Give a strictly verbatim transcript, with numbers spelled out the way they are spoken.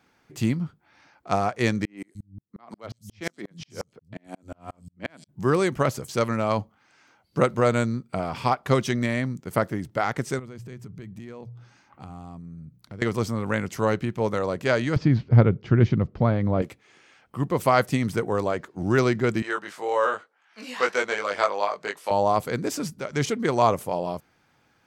team uh, in the Mountain West Championship. And, uh, man, really impressive. seven and oh. Brett Brennan, uh, hot coaching name. The fact that he's back at San Jose State's a big deal. Um, I think I was listening to the Reign of Troy people. They're like, yeah, U S C's had a tradition of playing like group of five teams that were like really good the year before, yeah. but then they like had a lot of big fall off. And this is, there shouldn't be a lot of fall off.